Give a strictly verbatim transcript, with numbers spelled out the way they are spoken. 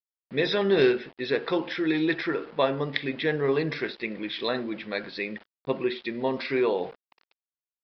Maisonneuve is a culturally literate bi-monthly general interest English language magazine published in Montreal.